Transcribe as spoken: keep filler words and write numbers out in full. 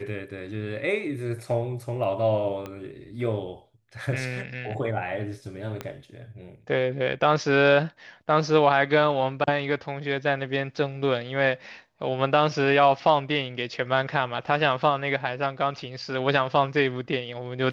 对对，就是哎，就是从从老到幼嗯活嗯，回来是什么样的感觉？嗯，对对，当时当时我还跟我们班一个同学在那边争论，因为我们当时要放电影给全班看嘛，他想放那个《海上钢琴师》，我想放这部电影，我们就